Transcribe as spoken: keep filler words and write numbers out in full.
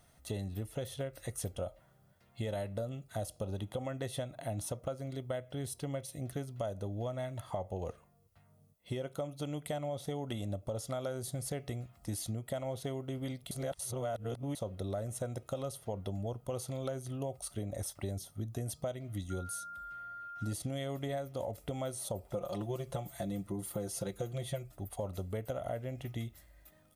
change refresh rate, et cetera. Here I done as per the recommendation, and surprisingly battery estimates increased by the one and half hour. Here comes the new Canvas A O D in a personalization setting. This new Canvas A O D will add of the lines and the colors for the more personalized lock screen experience with the inspiring visuals. This new A O D has the optimized software algorithm and improved face recognition to for the better identity